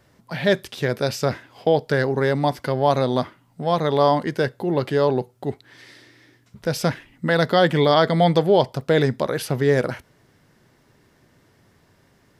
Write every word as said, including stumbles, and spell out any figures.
hetkiä tässä H T-urien matkan varrella. Varrella on itse kullakin ollut, kun tässä meillä kaikilla on aika monta vuotta pelin parissa vierä.